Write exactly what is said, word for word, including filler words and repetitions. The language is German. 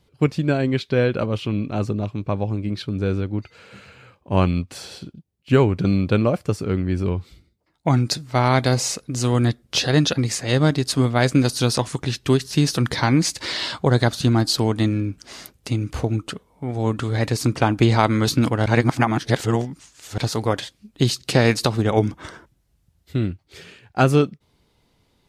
Routine eingestellt, aber schon, also nach ein paar Wochen ging es schon sehr, sehr gut. Und jo, dann, dann läuft das irgendwie so. Und war das so eine Challenge an dich selber, dir zu beweisen, dass du das auch wirklich durchziehst und kannst? Oder gab es jemals so den den Punkt, wo du hättest einen Plan B haben müssen oder hatte man von der Mannschaft für das, oh Gott, ich kehre jetzt doch wieder um? Hm. Also